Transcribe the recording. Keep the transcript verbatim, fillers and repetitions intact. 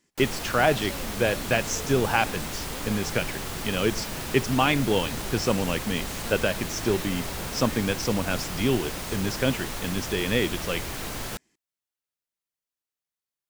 it's tragic that that still happens in this country. You know, it's it's mind-blowing to someone like me that that could still be something that someone has to deal with in this country, in this day and age. It's like,